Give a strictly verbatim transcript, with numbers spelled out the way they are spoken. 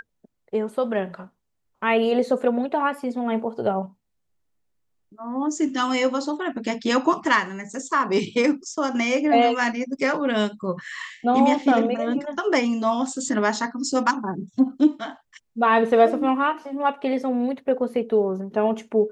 Eu sou branca. Aí ele sofreu muito racismo lá em Portugal. Nossa, então eu vou sofrer, porque aqui é o contrário, né? Você sabe, eu sou negra, meu É, marido que é branco. E minha nossa, filha é branca menina. também. Nossa, você não vai achar que eu sou babada. Vai, você vai sofrer um racismo lá porque eles são muito preconceituosos. Então, tipo,